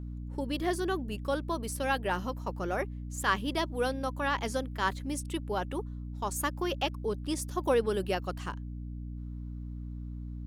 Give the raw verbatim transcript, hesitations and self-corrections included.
সুবিধাজনক বিকল্প বিচৰা গ্ৰাহকসকলৰ চাহিদা পূৰণ নকৰা এজন কাঠমিস্ত্ৰী পোৱাটো সঁচাকৈ এক অতিষ্ঠ কৰিবলগীয়া কথা।